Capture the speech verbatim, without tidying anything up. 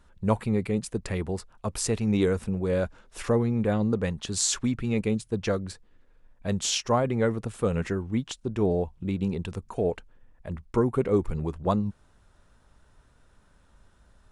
knocking against the tables, upsetting the earthenware, throwing down the benches, sweeping against the jugs, and striding over the furniture, reached the door leading into the court, and broke it open with one